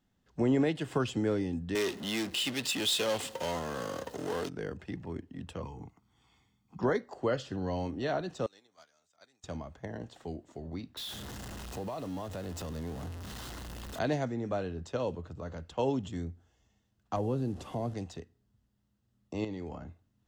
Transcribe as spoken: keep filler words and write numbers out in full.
When you made your first million, did you keep it to yourself or were there people you told? Great question, Rome. Yeah, I didn't tell anybody else. I didn't tell my parents for, for weeks. For about a month, I didn't tell anyone. I didn't have anybody to tell because, like I told you, I wasn't talking to anyone.